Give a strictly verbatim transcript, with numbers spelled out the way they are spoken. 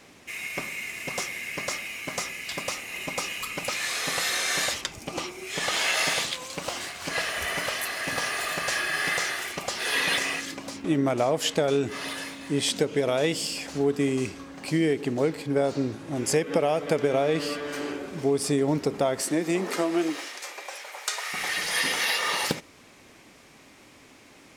Im Laufstall ist der Bereich, wo die Kühe gemolken werden, ein separater Bereich, wo sie untertags nicht hinkommen.